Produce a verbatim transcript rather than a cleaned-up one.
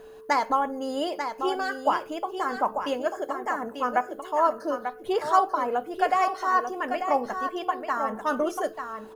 แต่ตอนนี้ที่มากกว่าที่ต้องการกล่องเตียงก็คือต้องการความรับผิดชอบคือพี่เข้าไปแล้วพี่ก็ได้ภาพที่มันไม่ตรงกับที่พี่ต้องการความรู้สึก